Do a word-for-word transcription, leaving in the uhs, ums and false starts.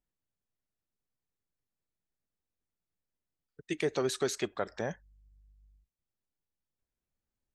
ठीक है, तो अब इसको स्किप करते हैं।